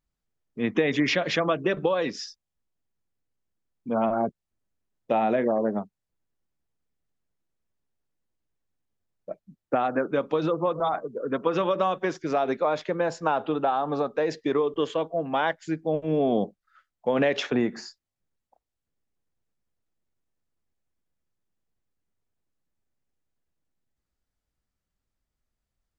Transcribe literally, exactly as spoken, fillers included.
Entende? Cha- Chama The Boys. Ah, tá, legal, legal. Tá, de- depois eu vou dar, depois eu vou dar uma pesquisada, que eu acho que a minha assinatura da Amazon até expirou, eu tô só com o Max e com o, com o Netflix.